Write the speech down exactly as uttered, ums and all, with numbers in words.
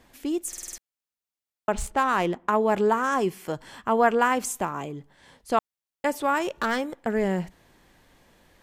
fits our style, our life, our lifestyle. So that's why I'm re-